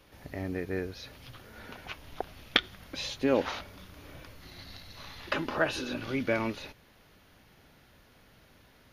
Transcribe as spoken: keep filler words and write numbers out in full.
and it is still compresses and rebounds